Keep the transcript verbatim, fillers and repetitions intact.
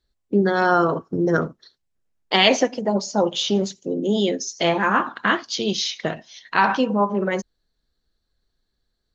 Não, não. Essa que dá os saltinhos, pulinhos, é a artística. A que envolve mais